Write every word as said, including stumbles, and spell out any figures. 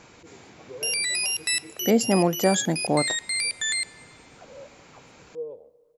песня мультяшный кот.